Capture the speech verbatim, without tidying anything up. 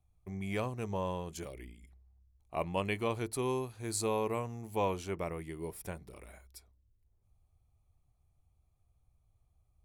میان ما جاری، اما نگاه تو هزاران واژه برای گفتن دارد.